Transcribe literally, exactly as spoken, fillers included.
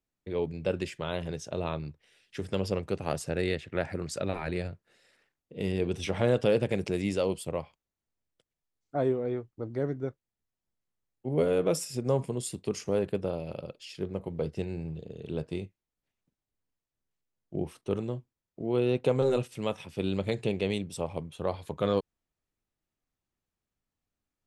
وبندردش معاها، نسألها عن، شفنا مثلا قطعة أثرية شكلها حلو نسألها عليها. إيه، بتشرح لنا طريقتها كانت لذيذة أوي بصراحة. ايوه ايوه، ده جامد ده. وبس سيبناهم في نص الطور شوية كده، شربنا كوبايتين لاتيه وفطرنا، وكملنا لف في المتحف. المكان كان جميل بصراحة، بصراحة فكرنا